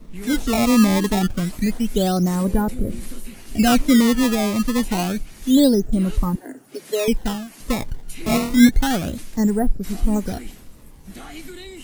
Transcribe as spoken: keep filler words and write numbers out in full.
This letter made of Prince Missus Gale now adopted, and as she made her way into the house, Lily came upon her with very silent steps, walked in the parlor, and arrested her progress.